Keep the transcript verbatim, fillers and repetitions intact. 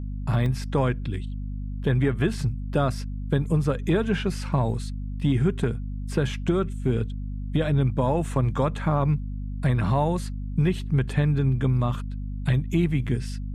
eins deutlich: Denn wir wissen, dass, wenn unser irdisches Haus, die Hütte, zerstört wird, wir einen Bau von Gott haben, ein Haus nicht mit Händen gemacht, ein ewiges,